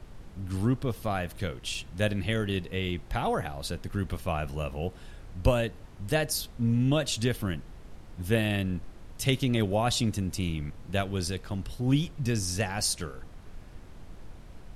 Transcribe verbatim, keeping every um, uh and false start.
group of five coach that inherited a powerhouse at the group of five level, but that's much different than taking a Washington team that was a complete disaster